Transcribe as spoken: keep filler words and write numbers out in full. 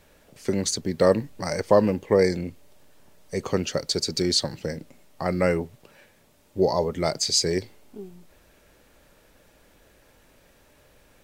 things to be done. Like if I'm employing a contractor to do something, I know what I would like to see. Mm.